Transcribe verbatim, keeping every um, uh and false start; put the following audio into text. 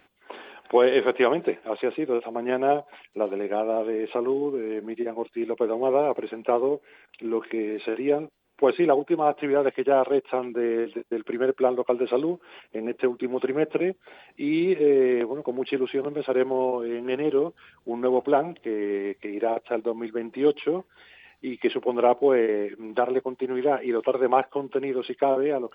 Pues efectivamente, así ha sido. Esta mañana la delegada de Salud, eh, Miriam Ortiz López de Ahumada, ha presentado lo que serían, pues sí, las últimas actividades que ya restan de, de, del primer Plan Local de Salud en este último trimestre y, eh, bueno, con mucha ilusión empezaremos en enero un nuevo plan que, que irá hasta el dos mil veintiocho y que supondrá, pues, darle continuidad y dotar de más contenido, si cabe, a lo